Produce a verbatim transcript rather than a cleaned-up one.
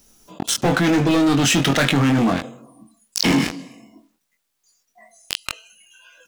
спокою не було на душі, то так його і немає.